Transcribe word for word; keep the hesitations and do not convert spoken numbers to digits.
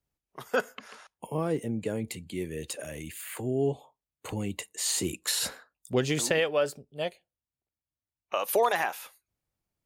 I am going to give it a four point six. What did you say it was, Nick? Uh, four and a half.